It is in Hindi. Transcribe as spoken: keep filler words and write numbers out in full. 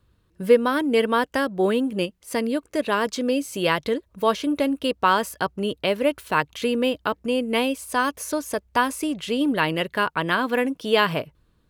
विमान निर्माता बोईंग ने संयुक्त राज्य में सिएटल, वॉशिंगटन के पास अपनी एवरेट फ़ैक्ट्री में अपने नए सात सौ सत्तासी ड्रीमलाइनर का अनावरण किया है।